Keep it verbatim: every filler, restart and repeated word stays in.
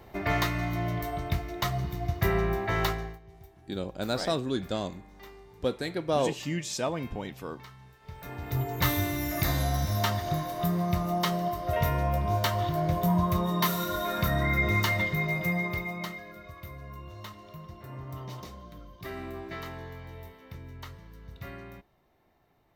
You know, and that right. sounds really dumb. But think about... It's a huge selling point for...